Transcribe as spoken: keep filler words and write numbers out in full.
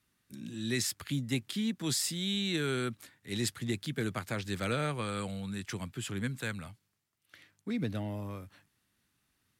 L'esprit d'équipe aussi, euh, et l'esprit d'équipe et le partage des valeurs, euh, on est toujours un peu sur les mêmes thèmes là. Oui, mais dans...